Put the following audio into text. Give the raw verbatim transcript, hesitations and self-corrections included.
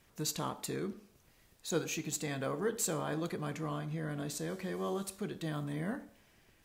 this top tube so that she could stand over it. So I look at my drawing here and I say, okay, well, let's put it down there.